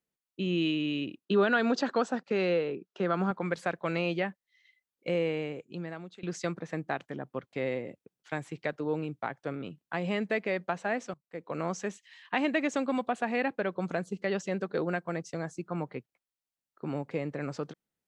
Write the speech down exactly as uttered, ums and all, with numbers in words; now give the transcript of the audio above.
Y, y bueno, hay muchas cosas que, que vamos a conversar con ella eh, y me da mucha ilusión presentártela porque Francisca tuvo un impacto en mí. Hay gente que pasa eso, que conoces. Hay gente que son como pasajeras, pero con Francisca yo siento que hubo una conexión así como que, como que entre nosotros.